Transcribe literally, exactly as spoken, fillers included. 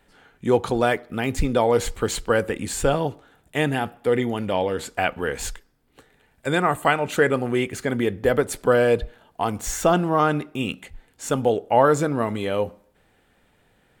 You'll collect nineteen dollars per spread that you sell and have thirty-one dollars at risk. And then our final trade on the week is going to be a debit spread on Sunrun Incorporated, symbol R as in Romeo.